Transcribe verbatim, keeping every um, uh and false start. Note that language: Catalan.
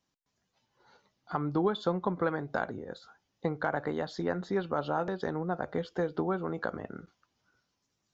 Ambdues són complementàries, encara que hi ha ciències basades en una d'aquestes dues únicament.